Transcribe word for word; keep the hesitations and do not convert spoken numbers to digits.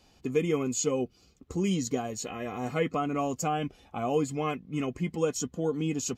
the video. And so please, guys, I, I hype on it all the time. I always want, you know, people that support me to support